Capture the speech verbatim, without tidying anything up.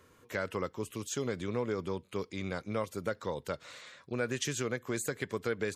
La costruzione di un oleodotto in North Dakota, una decisione questa che potrebbe